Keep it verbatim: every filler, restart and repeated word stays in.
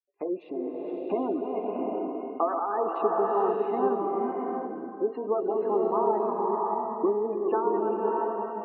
Patient him. Our eyes should be on him. This is what makes one wise when we shine.